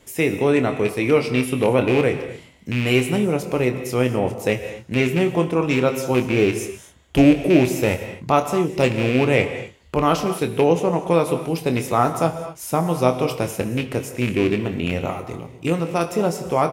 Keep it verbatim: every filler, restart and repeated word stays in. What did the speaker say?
deset godina koje se još nisu doveli u red, ne znaju rasporediti svoje novce, ne znaju kontrolirati svoj bijes, tuku se, bacaju tanjure, ponašaju se doslovno kao da su pušteni s lanca samo zato što se nikad s tim ljudima nije radilo. I onda ta cijela situacija